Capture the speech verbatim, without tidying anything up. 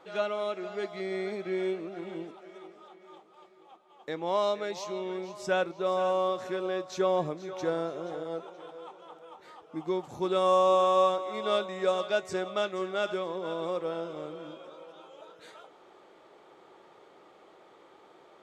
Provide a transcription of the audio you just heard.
قرار بگیریم امامشون سر داخل چاه میکرد، میگفت خدا اینا لیاقت منو ندارن.